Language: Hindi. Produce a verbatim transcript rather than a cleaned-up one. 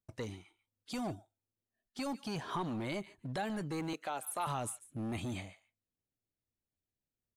करते हैं। क्यों? क्योंकि हम में दंड देने का साहस नहीं है।